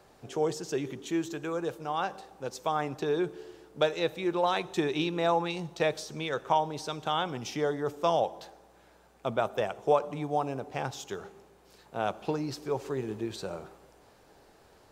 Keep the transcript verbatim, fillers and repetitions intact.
choices, so you could choose to do it. If not, that's fine too. But if you'd like to email me, text me, or call me sometime and share your thought about that, what do you want in a pastor? Uh, please feel free to do so.